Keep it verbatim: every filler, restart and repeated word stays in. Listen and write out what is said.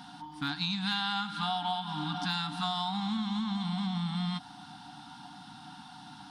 فإذا فرغت فانصب